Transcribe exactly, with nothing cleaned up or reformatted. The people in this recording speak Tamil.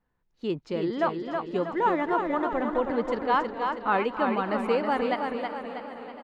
என் செல்லம் எவ்வளவு அழகா பூனை படம் போட்டு வச்சிருக்கா, அழிக்க மனசே வரல.